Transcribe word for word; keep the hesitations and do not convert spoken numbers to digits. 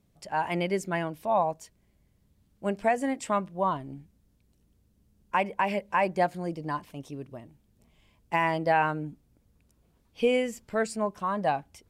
uh, and it is my own fault. When President Trump won, I, I, had, I definitely did not think he would win. And um, his personal conduct